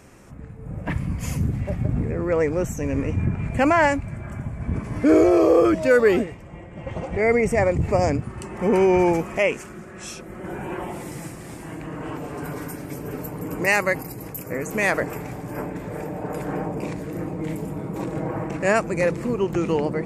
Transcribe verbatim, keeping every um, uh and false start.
They're really listening to me. Come on. Ooh, Derby. Derby's having fun. Ooh, hey. Shh. Maverick. There's Maverick. Yep, we got a poodle doodle over